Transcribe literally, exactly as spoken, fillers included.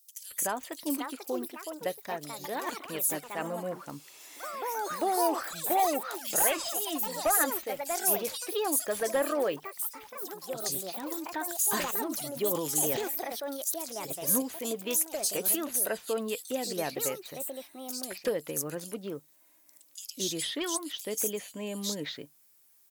Подкрался к нему тихонько, да как гаркнет над самым ухом: «Бух, бух, проснись, Банце, перестрелка за горой!» Кричал он так, аж в дёру влез. Встрепенулся медведь, вскочил с просонья и оглядывается, кто это его разбудил. И решил он, что это лесные мыши.